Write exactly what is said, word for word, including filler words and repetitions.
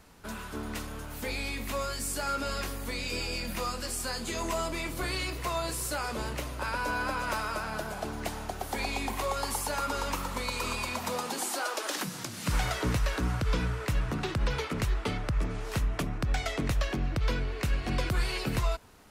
Free for the summer, free for the sun. You will be free for the summer. Ah, free for the summer, free for the summer.